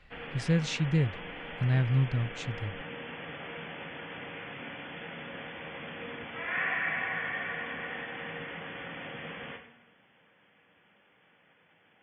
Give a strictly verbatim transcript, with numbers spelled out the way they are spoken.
He says she did, and I have no doubt she did.